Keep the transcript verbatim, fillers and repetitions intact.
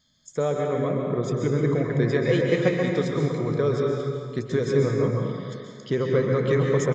Estaba bien normal, pero simplemente como que te decían: "Hey, deja", y entonces como que volteabas y decías: "¿Qué estoy haciendo, no? Quiero pe no quiero pasar